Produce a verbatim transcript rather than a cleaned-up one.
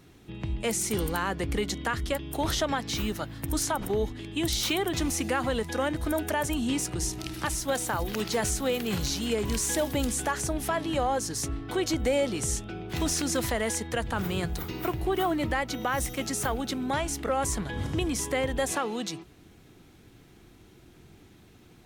É cilada acreditar que a cor chamativa, o sabor e o cheiro de um cigarro eletrônico não trazem riscos. A sua saúde, a sua energia e o seu bem-estar são valiosos. Cuide deles. O SUS oferece tratamento. Procure a unidade básica de saúde mais próxima. Ministério da Saúde.